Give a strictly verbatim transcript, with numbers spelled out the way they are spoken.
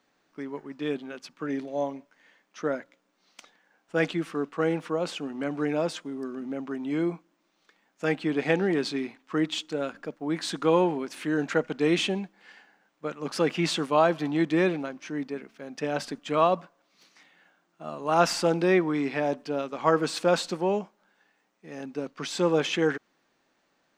what we did, and that's a pretty long trek. Thank you for praying for us and remembering us. We were remembering you. Thank you to Henry as he preached uh, a couple weeks ago with fear and trepidation, but it looks like he survived and you did, and I'm sure he did a fantastic job. Uh, last Sunday we had uh, the Harvest Festival, and uh, Priscilla shared her